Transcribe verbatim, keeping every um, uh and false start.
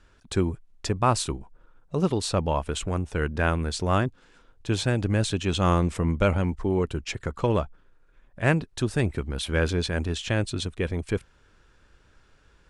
to Tibasu, a little sub-office one-third down this line, to send messages on from Berhampur to Chikakola, and to think of Miss Vezes and his chances of getting fifty.